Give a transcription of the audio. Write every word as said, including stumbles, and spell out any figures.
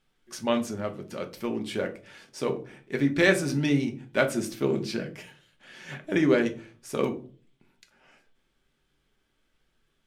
six months and have a, a tefillin check. So if he passes me, that's his tefillin check. Anyway, so